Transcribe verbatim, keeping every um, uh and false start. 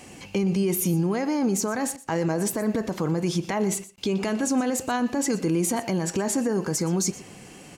en diecinueve emisoras, además de estar en plataformas digitales. Quien canta su mal espanta se utiliza en las clases de educación musical.